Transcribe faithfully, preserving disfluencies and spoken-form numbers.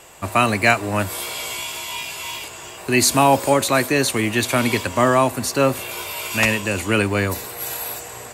I finally got one. For these small parts like this, where you're just trying to get the burr off and stuff, man, it does really well.